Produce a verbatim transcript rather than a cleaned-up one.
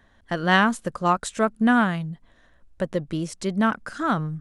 At last the clock struck nine, but the beast did not come.